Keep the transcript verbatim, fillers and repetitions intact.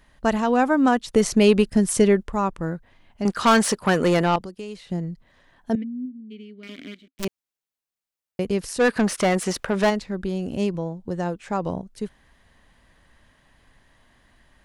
But however much this may be considered proper, and consequently an obligation, a man may be well educated if circumstances prevent her being able, without trouble, to